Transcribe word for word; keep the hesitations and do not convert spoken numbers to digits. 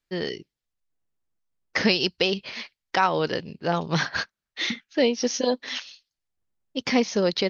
是可以被告的，你知道吗？所以就是一开始我觉